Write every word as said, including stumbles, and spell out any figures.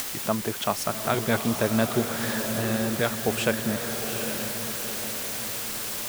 w tamtych czasach, tak? Brak internetu, brak powszechnych